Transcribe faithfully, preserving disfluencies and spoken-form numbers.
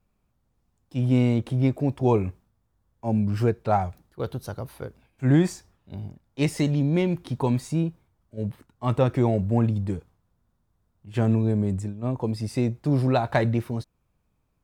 qui gen qui gen contrôle en jouet là. Tu vois tout ça qu'a fait. Plus mm-hmm. et c'est lui-même qui comme si on, en tant que un bon leader. Jean nous remet dit là comme si c'est toujours la caille défense.